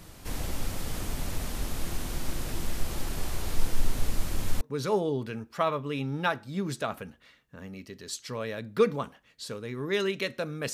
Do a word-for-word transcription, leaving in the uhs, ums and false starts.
Was old and probably not used often. I need to destroy a good one so they really get the message.